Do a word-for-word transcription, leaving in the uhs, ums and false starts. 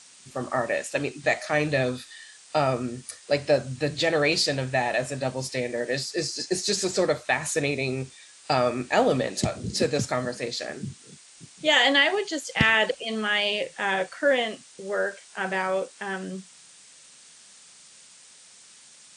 from artists. I mean, that kind of um, like the the generation of that as a double standard is is it's just a sort of fascinating um, element to, to this conversation. Yeah, and I would just add in my uh, current work about um,